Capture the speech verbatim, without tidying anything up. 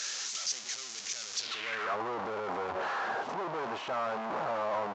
I think COVID kind of took away a little bit of the, a little bit of the shine uh, on